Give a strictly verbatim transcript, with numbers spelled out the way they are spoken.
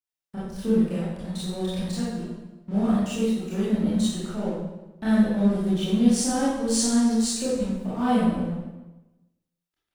but through the gap and toward Kentucky, more entries were driven into the coal, and on the Virginia side were signs of stripping for iron ore.